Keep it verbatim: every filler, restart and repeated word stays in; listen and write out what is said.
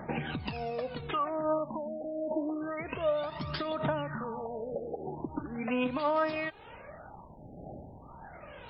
বিনিময়ে